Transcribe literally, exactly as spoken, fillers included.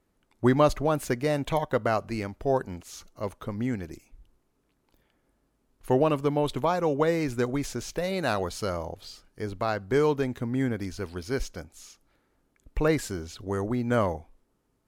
we must once again talk about the importance of community. For one of the most vital ways that we sustain ourselves is by building communities of resistance, places where we know